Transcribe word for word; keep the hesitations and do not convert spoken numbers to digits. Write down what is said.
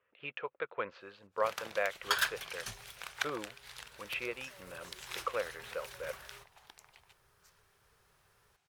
He took the quinces and brought them back to his sister, who, when she had eaten them, declared herself better.